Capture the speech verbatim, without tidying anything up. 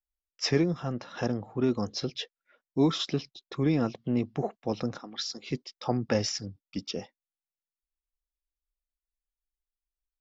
Цэрэнханд харин хүрээг онцолж, "Өөрчлөлт төрийн албаны бүх булан хамарсан хэт том байсан" гэжээ.